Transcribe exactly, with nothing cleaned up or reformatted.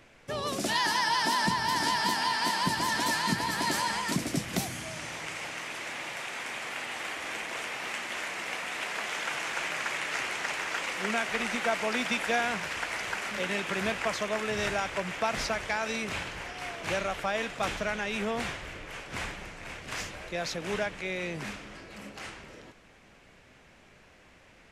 Una crítica política en el primer pasodoble de la comparsa Cádiz de Rafael Pastrana Hijo, que asegura que